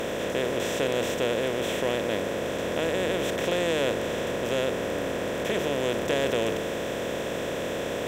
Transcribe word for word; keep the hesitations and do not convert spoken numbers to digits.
it was sinister, it was frightening. And it was clear that people were dead or